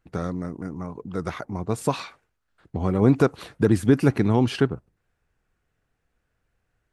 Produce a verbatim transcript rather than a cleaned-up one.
ده ما ما- ده ده ح- ما هو ده الصح. ما هو لو انت، ده بيثبت لك ان هو مش ربا.